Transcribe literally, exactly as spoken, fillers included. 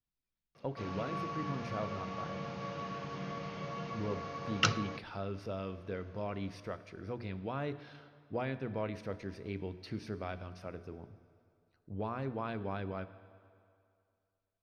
Okay, why is the preborn child not viable? Well, be, because of their body structures. Okay, and why, why aren't their body structures able to survive outside of the womb? Why, why, why, why?